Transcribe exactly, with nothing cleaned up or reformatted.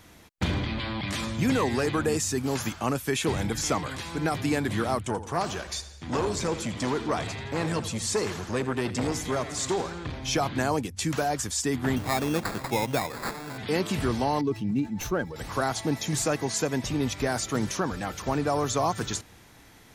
You know Labor Day signals the unofficial end of summer, but not the end of your outdoor projects. Lowe's helps you do it right and helps you save with Labor Day deals throughout the store. Shop now and get two bags of Stay Green potting mix for twelve dollars. And keep your lawn looking neat and trim with a Craftsman two-cycle seventeen inch gas string trimmer, now twenty dollars off at just